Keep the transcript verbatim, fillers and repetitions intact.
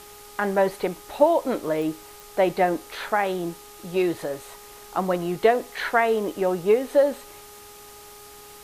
And most importantly, they don't train users. And when you don't train your users,